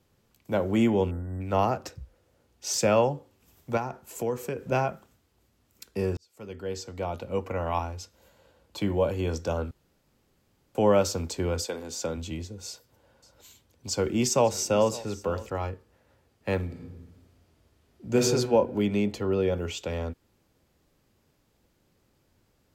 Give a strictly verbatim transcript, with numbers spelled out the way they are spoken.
that we will not sell that, forfeit that, is for the grace of God to open our eyes to what he has done for us and to us in his son Jesus. And so Esau sells his birthright, and this is what we need to really understand.